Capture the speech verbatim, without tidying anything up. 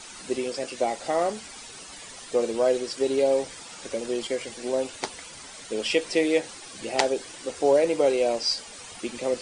video central dot com. Go to the right of this video, click on the video description for the link. It will ship to you. You have it before anybody else. You can come